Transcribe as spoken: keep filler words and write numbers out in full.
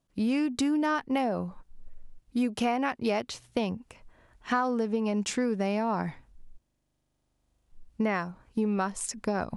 You do not know. You cannot yet think how living and true they are. Now you must go.